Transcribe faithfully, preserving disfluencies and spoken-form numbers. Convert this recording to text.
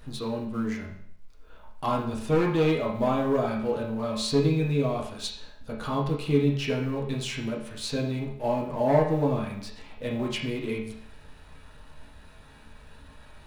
His own version. On the third day of my arrival, and while sitting in the office, the complicated general instrument for sending on all the lines, and which made a